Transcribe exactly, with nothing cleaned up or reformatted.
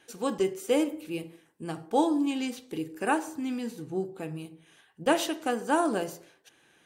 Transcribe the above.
Своды церкви наполнились прекрасными звуками. Даше казалось,